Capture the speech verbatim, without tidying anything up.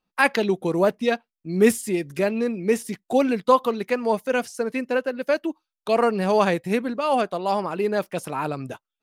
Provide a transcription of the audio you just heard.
اكلوا كرواتيا، ميسي اتجنن، ميسي كل الطاقه اللي كان موفرها في السنتين ثلاثه اللي فاتوا قرر ان هو هيتهبل بقى وهيطلعهم علينا في كاس العالم ده.